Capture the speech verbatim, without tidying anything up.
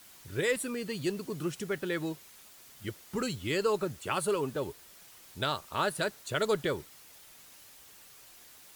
Race మీద ఎందుకు దృష్టి పెట్టలేవు? ఎప్పుడూ ఏదో ఒక ధ్యాసలో ఉంటావు. నా ఆశ చెడగొట్టావు.